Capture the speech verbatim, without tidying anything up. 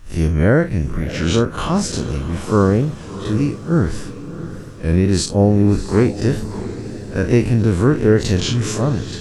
The American preachers are constantly referring to the earth, and it is only with great difficulty that they can divert their attention from it.